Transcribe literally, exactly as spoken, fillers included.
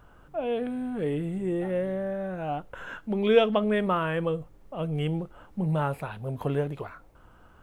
เอ้ยมึงเลือกบ้างได้ไหมมึงเอางี้มึงมาสายมึงคนเลือกดีกว่า